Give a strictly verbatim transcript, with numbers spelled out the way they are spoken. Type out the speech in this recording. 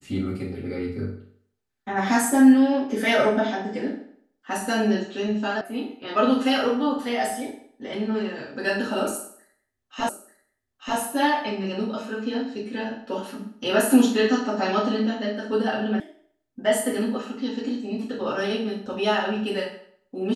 في الويكند اللي جاي كده؟ انا حاسه انه كفايه اوروبا لحد كده. حاسه ان الترند فعلا دي يعني برضو كفايه اوروبا وكفايه اسيا، لانه بجد خلاص. حاسه حاسه ان جنوب افريقيا فكره تحفه، هي بس مشكلتها التطعيمات اللي انت محتاج تاخدها قبل ما. بس جنوب افريقيا فكره ان انت تبقى قريب من الطبيعه قوي كده، ومش